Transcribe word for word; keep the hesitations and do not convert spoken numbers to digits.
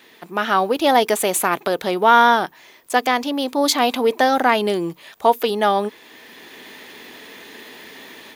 มหาวิทยาลัยเกษตรศาสตร์เปิดเผยว่าจากการที่มีผู้ใช้ Twitter รายหนึ่งพบฝีน้อง